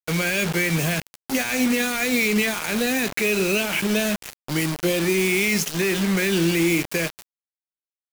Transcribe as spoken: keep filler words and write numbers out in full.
ما بينها، يا عيني يا عيني عليك الرحلة من باريس للمليتة.